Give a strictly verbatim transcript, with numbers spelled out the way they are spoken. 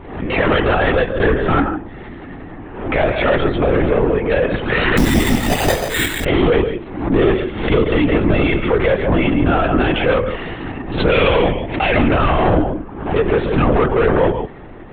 Camera died, it's on. Gotta charge this motor totally, guys. Anyways, this fuel tank is made for gasoline, not nitro. So, I don't know if this is gonna work very well.